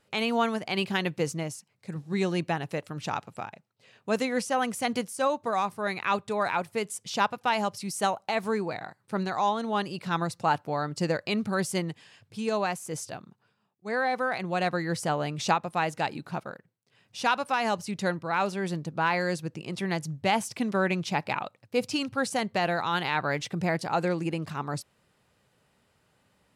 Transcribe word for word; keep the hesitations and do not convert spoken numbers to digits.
Anyone with any kind of business could really benefit from Shopify. Whether you're selling scented soap or offering outdoor outfits, Shopify helps you sell everywhere, from their all-in-one e-commerce platform to their in-person P O S system. Wherever and whatever you're selling, Shopify's got you covered. Shopify helps you turn browsers into buyers with the internet's best converting checkout, fifteen percent better on average compared to other leading commerce.